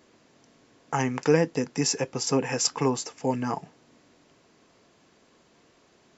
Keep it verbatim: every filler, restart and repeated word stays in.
I'm glad that this episode has closed for now.